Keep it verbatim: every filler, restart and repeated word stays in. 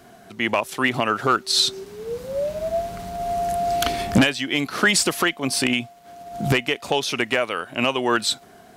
to be about three hundred hertz. And as you increase the frequency, they get closer together. In other words,